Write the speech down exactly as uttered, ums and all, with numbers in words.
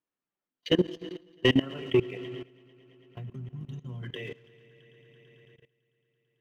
Since they never take it, I could do this all day.